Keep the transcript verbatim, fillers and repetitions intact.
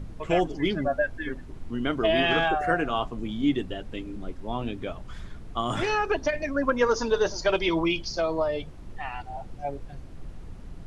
told we about that too. Remember yeah. we ripped the credit off and we yeeted that thing like long ago. Uh, yeah, but technically when you listen to this, it's going to be a week, so like, uh, I, I,